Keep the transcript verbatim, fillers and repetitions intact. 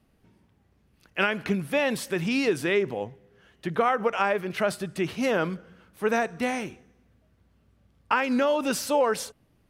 And I'm convinced that he is able to guard what I have entrusted to him for that day. I know the source